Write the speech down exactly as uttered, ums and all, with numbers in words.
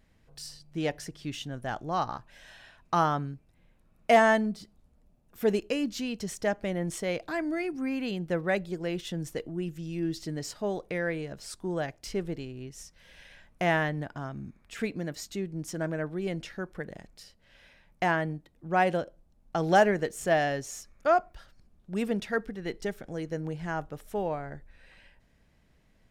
the execution of that law. Um, and for the A G to step in and say, I'm rereading the regulations that we've used in this whole area of school activities and um, treatment of students, and I'm going to reinterpret it and write a, a letter that says, oh, we've interpreted it differently than we have before.